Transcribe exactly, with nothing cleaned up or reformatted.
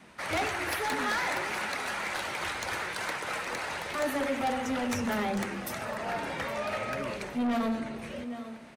Thank you so much. How's everybody doing tonight? You know,